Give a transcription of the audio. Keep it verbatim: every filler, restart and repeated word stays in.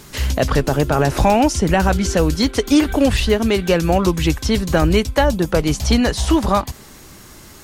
Préparé par la France et l'Arabie Saoudite, il confirme également l'objectif d'un État de Palestine souverain.